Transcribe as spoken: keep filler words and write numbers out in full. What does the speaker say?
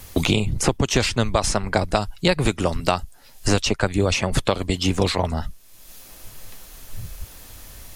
Drugi, co pociesznym basem gada, jak wygląda? Zaciekawiła się w torbie dziwożona.